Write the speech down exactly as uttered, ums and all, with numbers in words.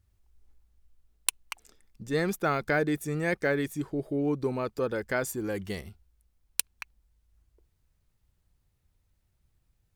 Jamestown kaɖiti nye kaɖiti xoxowo dometɔ ɖeka si le Gɛn.